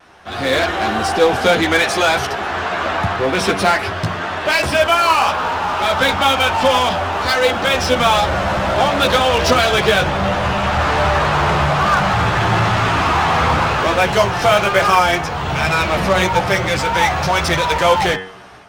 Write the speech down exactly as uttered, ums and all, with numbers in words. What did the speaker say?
Here, and there's still thirty minutes left. Well, this attack... Benzema! A big moment for Karim Benzema on the goal trail again. Well, they've gone further behind, and I'm afraid the fingers are being pointed at the goalkeeper.